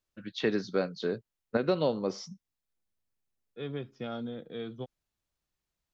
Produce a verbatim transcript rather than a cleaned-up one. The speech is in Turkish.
İçeriz bence. Neden olmasın? Evet yani e,